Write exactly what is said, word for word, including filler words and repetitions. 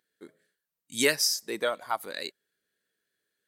Yes, they don't have a